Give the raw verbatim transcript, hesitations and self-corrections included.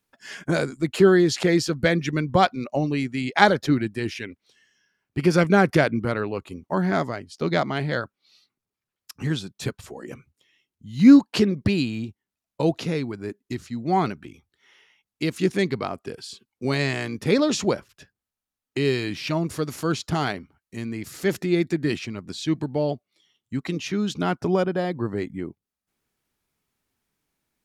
Uh, the Curious Case of Benjamin Button, only the Attitude Edition, because I've not gotten better looking. Or have I? Still got my hair. Here's a tip for you. You can be okay with it if you want to be. If you think about this, when Taylor Swift is shown for the first time in the fifty-eighth edition of the Super Bowl, you can choose not to let it aggravate you.